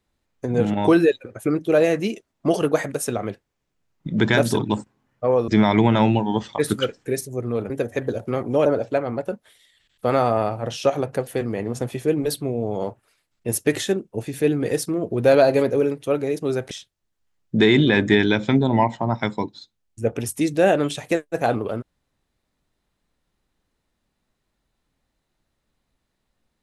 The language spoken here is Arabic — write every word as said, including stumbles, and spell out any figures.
ان ما كل الافلام اللي بتقول عليها دي مخرج واحد بس اللي عاملها. بجد نفس والله. المخرج. اه دي والله. معلومة أنا أول مرة أعرفها على فكرة. كريستوفر كريستوفر نولان. انت بتحب الافلام، نوع من الافلام عامه. فانا هرشح لك كام فيلم. يعني مثلا في فيلم اسمه انسبكشن، وفي فيلم اسمه، وده بقى جامد قوي اللي انت تتفرج عليه، اسمه ذا. ده إيه اللي دي الأفلام دي؟ أنا ما أعرفش عنها حاجة خالص. ذا برستيج ده انا مش هحكي لك عنه بقى.